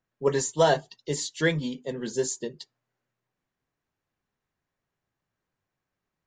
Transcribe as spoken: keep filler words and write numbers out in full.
What is left is stringy and resistant.